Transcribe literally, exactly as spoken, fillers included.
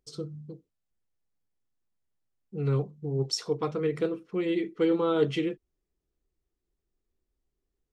Não, o Psicopata Americano foi, foi uma dire...